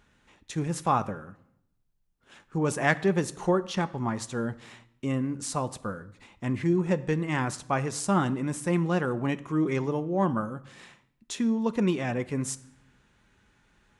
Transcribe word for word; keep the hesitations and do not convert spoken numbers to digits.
to his father, who was active as court chapelmeister in Salzburg, and who had been asked by his son in the same letter when it grew a little warmer to look in the attic and